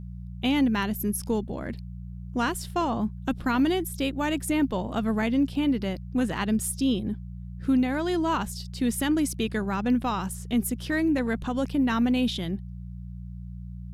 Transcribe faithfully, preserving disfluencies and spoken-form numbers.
and Madison School Board. Last fall, a prominent statewide example of a write-in candidate was Adam Steen, who narrowly lost to Assembly Speaker Robin Vos in securing the Republican nomination.